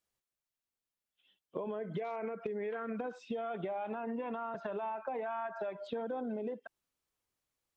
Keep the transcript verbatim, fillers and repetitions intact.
ओम ज्ञानतिमिरान्धस्य ज्ञानाञ्जनशलाकया चक्षुरुन्मिलितम्